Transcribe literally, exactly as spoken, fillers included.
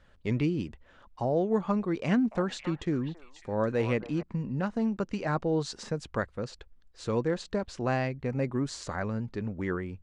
Indeed, all were hungry and thirsty too, for they had eaten nothing but the apples since breakfast, so their steps lagged and they grew silent and weary.